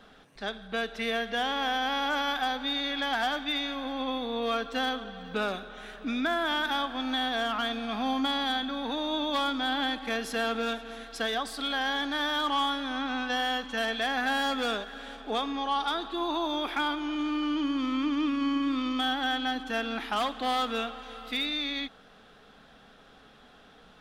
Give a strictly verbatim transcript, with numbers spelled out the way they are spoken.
تبت يدا أبي لهب وتب ما أغنى عنه ماله وما كسب سيصلى نارا ذات لهب وامرأته حمالة الحطب في